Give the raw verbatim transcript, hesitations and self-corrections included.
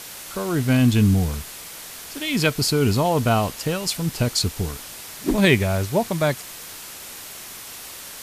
Crow Revenge, and more. Today's episode is all about Tales from Tech Support. Well, hey guys, welcome back.